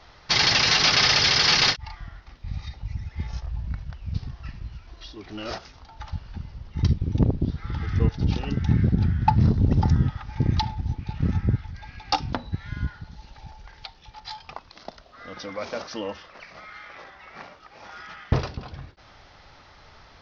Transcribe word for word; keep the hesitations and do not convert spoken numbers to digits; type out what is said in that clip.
Just looking at lift off the chain. That's our back axle off.